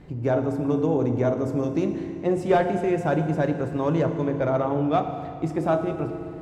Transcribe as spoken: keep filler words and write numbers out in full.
ग्यारह दशमलव दो और ग्यारह दशमलव तीन। एनसीईआरटी से ये सारी की सारी प्रश्नावली आपको मैं करा रहा हूँ। इसके साथ ही